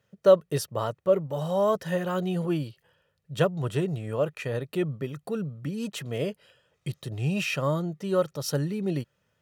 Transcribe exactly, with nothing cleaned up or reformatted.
तब इस बात पर बहुत हैरानी हुई जब मुझे न्यूयॉर्क शहर के बिलकुल बीच में इतनी शांति और तसल्ली मिली।